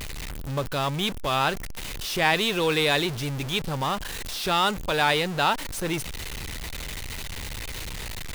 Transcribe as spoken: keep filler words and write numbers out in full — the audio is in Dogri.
मकामी पार्क शैह्‌री रौले आह्‌ली जिंदगी थमां शांत पलायन दा सरिस्ता ऐ।